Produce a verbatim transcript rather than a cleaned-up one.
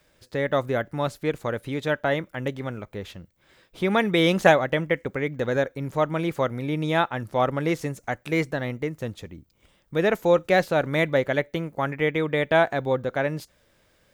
state of the atmosphere for a future time and a given location. Human beings have attempted to predict the weather informally for millennia and formally since at least the nineteenth century. Weather forecasts are made by collecting quantitative data about the current